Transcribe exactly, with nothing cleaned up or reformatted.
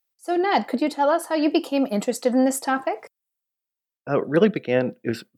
So Ned, could you tell us how you became interested in this topic? Uh, it really began, it was